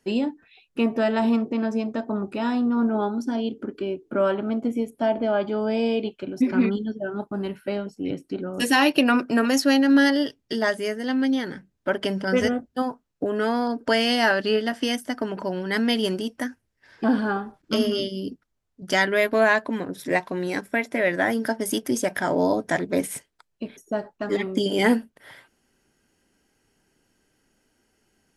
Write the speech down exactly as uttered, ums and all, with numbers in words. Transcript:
día, que entonces la gente no sienta como que, ay, no, no vamos a ir porque probablemente si es tarde va a llover y que los Ujú. caminos se van a poner feos y esto y lo Usted otro. sabe que no, no me suena mal las diez de la mañana, porque entonces Pero, uno, uno puede abrir la fiesta como con una meriendita. ajá, ujú. eh, ya luego da como la comida fuerte, ¿verdad? Y un cafecito y se acabó tal vez la Exactamente. actividad.